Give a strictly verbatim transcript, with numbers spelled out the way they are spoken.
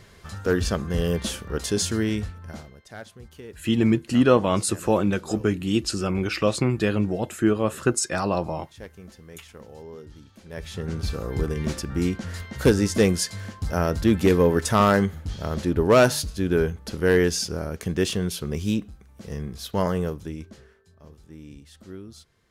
Viele Mitglieder waren zuvor in der Gruppe G zusammengeschlossen, deren Wortführer Fritz Erler war.